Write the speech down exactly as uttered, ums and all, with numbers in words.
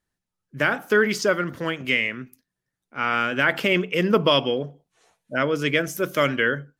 that thirty-seven point game, uh, that came in the bubble. That was against the Thunder.